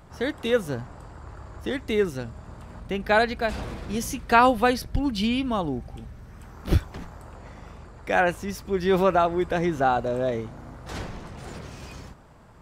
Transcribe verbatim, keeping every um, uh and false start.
Certeza. Certeza. Tem cara de carro. E esse carro vai explodir, maluco. Cara, se explodir eu vou dar muita risada, velho.